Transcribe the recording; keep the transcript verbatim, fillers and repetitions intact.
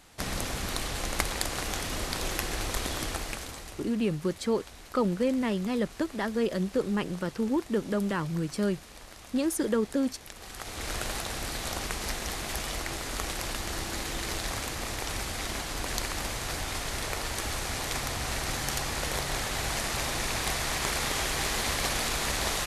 Ưu điểm vượt trội, cổng game này ngay lập tức đã gây ấn tượng mạnh và thu hút được đông đảo người chơi. Những sự đầu tư